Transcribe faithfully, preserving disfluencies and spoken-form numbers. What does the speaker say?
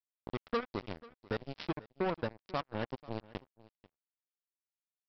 recurred to him that he should afford them some recognition.